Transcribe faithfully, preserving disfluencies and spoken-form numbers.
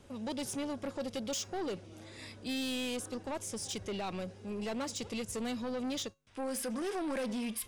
Будуть сміливо приходити до школи і спілкуватися з вчителями. Для нас, вчителів, це найголовніше. По-особливому радіють